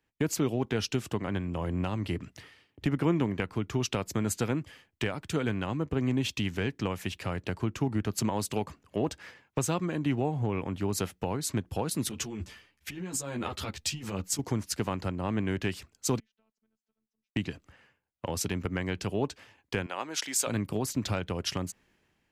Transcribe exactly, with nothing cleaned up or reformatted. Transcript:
Jetzt will Roth der Stiftung einen neuen Namen geben. Die Begründung der Kulturstaatsministerin: Der aktuelle Name bringe nicht die Weltläufigkeit der Kulturgüter zum Ausdruck. Roth: Was haben Andy Warhol und Joseph Beuys mit Preußen zu tun? Vielmehr sei ein attraktiver, zukunftsgewandter Name nötig, so die Staatsministerin zum Spiegel. Außerdem bemängelte Roth, der Name schließe einen großen Teil Deutschlands